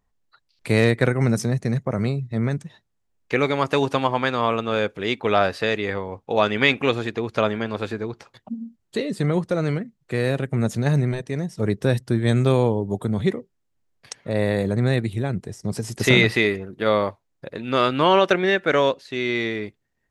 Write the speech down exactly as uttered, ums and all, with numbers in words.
¿Qué, qué recomendaciones tienes para mí en mente? ¿Qué es lo que más te gusta más o menos hablando de películas, de series o, o anime incluso si te gusta el anime, no sé si te gusta? Sí, sí me gusta el anime. ¿Qué recomendaciones de anime tienes? Ahorita estoy viendo Boku no Hero, eh, el anime de Vigilantes. No sé si te Sí, suena. sí, yo eh, no, no lo terminé, pero sí,